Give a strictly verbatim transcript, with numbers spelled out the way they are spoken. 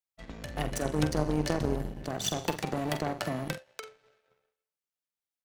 at w w w dot shop at cabana dot com.